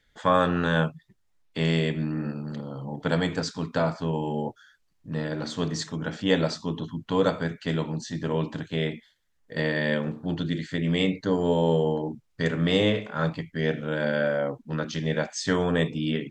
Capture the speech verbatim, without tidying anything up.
fan e mh, ho veramente ascoltato eh, la sua discografia e l'ascolto tuttora perché lo considero oltre che eh, un punto di riferimento per me, anche per eh, una generazione di